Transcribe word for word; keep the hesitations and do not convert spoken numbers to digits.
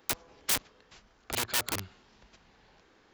прикаком